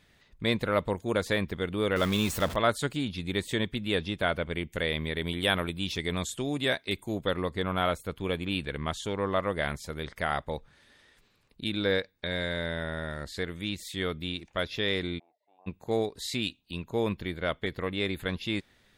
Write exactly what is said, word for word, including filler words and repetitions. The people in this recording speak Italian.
Mentre la procura sente per due ore la ministra a Palazzo Chigi, direzione P D agitata per il premier. Emiliano le dice che non studia e Cooperlo che non ha la statura di leader, ma solo l'arroganza del capo. Il eh, servizio di Pacelli, inco- sì, incontri tra petrolieri francesi